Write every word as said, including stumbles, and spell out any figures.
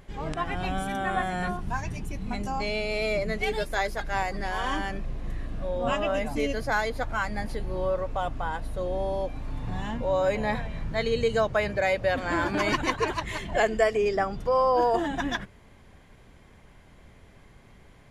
Oh, bakit exit naman ito? Bakit exit mo to? Hindi, nandito tayo sa kanan. Oh, dito tayo sa kanan siguro papasok. Oy, na, naliligaw pa yung driver namin. Sandali lang po.